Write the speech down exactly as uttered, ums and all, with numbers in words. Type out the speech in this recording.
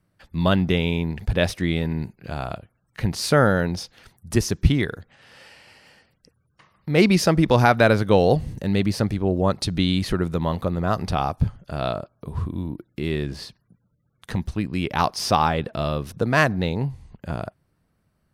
mundane, pedestrian uh, concerns disappear. Maybe some people have that as a goal, and maybe some people want to be sort of the monk on the mountaintop uh, who is completely outside of the maddening uh,